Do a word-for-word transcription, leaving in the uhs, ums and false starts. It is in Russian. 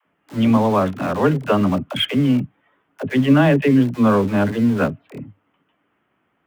Немаловажная роль в данном отношении отведена этой международной организации.